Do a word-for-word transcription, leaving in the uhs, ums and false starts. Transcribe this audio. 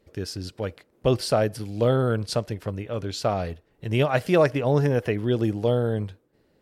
This is like both sides learn something from the other side. And the I feel like the only thing that they really learned